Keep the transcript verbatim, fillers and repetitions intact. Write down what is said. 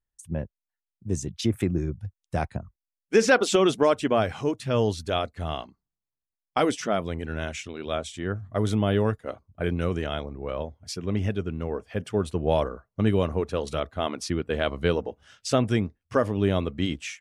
Visit jiffy lube dot com. This episode is brought to you by Hotels dot com. I was traveling internationally last year. I was in Mallorca. I didn't know the island well. I said, let me head to the north, head towards the water. Let me go on Hotels dot com and see what they have available. Something preferably on the beach.